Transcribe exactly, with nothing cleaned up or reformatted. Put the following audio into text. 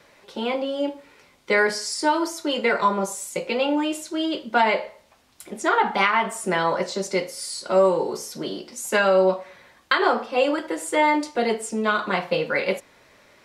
candy. They're so sweet, they're almost sickeningly sweet, but it's not a bad smell, it's just it's so sweet. So I'm okay with the scent, but it's not my favorite. It's